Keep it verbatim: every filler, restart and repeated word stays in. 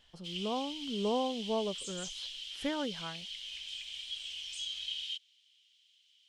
was a long, long wall of earth, very high.